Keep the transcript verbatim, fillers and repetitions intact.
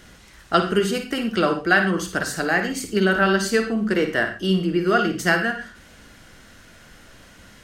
El projecte inclou plànols parcel·laris i la relació concreta i individualitzada